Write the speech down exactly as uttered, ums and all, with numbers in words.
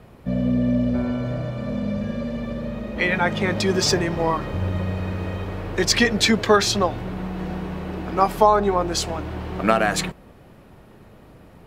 Aiden, I can't do this anymore. It's getting too personal. I'm not following you on this one. I'm not asking.